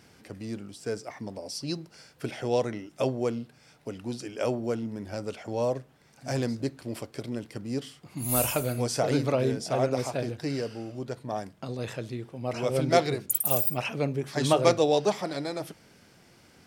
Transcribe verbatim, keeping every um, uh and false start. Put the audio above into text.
كبير الأستاذ أحمد عصيد في الحوار الأول والجزء الأول من هذا الحوار. أهلا بك مفكرنا الكبير. مرحبا وسعيد إبراهيم. سعادة حقيقية بوجودك معنا. الله يخليك ومرحبا وفي المغرب. آه مرحبا بك في حيث المغرب. بدا واضحا أننا في